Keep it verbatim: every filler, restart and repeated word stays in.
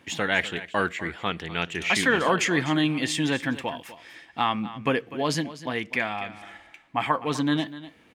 you start actually archery hunting, not just shooting? I started archery hunting as soon as I turned twelve. Um, but it wasn't like uh, my heart wasn't in it.